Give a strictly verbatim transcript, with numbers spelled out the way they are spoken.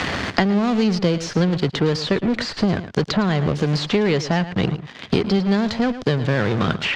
And while these dates limited to a certain extent the time of the mysterious happening, it did not help them very much.